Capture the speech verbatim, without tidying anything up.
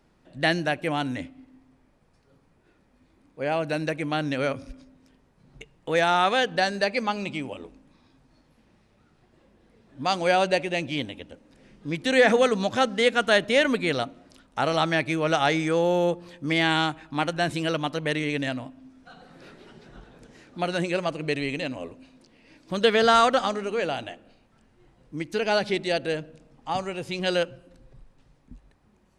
දැන් දකිමන්නේ. ඔයාව දැන් දකිමන්නේ ඔය ඔයාව දැන් දැකි මං නේ කිව්වලු. මං ඔයාව දැකි දැන් කියන එකට. මිතුරු ඇහුවලු මොකක්ද ඒ කතාවේ තේරුම කියලා. අර ළමයා කිව්වලු අයියෝ මෙයා මට දැන් සිංහල මතක බැරි වෙගෙන යනවා. මට දැන් සිංහල මතක බැරි වෙගෙන යනවලු. හොඳ වෙලාවට අනුරට වෙලා නැහැ. මිත්‍ර කාලක් හිටියට අනුරට සිංහල